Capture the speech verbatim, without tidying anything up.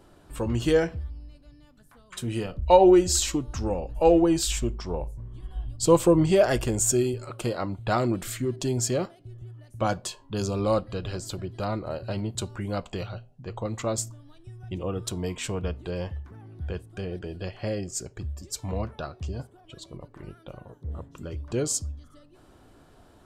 from here to here. Always shoot raw, always shoot raw. So from here I can say, okay, I'm done with few things here, but there's a lot that has to be done. I, I need to bring up the the contrast in order to make sure that the that the, the, the hair is a bit, it's more dark here. Just gonna bring it down up like this.